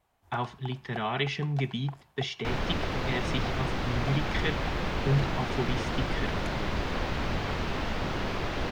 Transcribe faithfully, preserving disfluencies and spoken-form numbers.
Auf literarischem Gebiet betätigte er sich als Lyriker und Aphoristiker.